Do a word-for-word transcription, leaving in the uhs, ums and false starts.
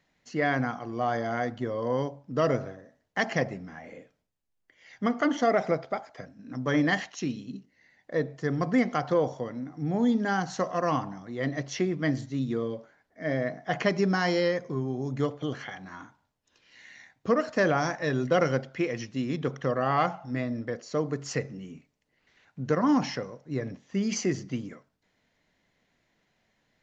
سيانا الله يا جو درغ أكاديمية من قم شارخ لطبقتن بينختي ات مضين قطوخن موينا سعرانو يعني achievements ديو أكاديمية وجو بالخانة برختلا الدرجة بي اتش دي دكتوراه من بيت صوبة سيدني دراشو يعني thesis ديو